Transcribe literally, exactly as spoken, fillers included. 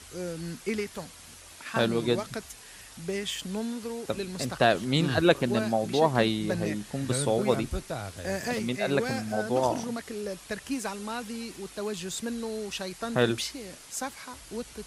إليتون حان الوقت باش ننظروا للمستقبل. انت مين قال لك ان الموضوع هي هيكون بالصعوبه دي؟ آه مين قال لك ان الموضوع نخرجوا من التركيز على الماضي والتوجس منه وشيطان تمشي صفحه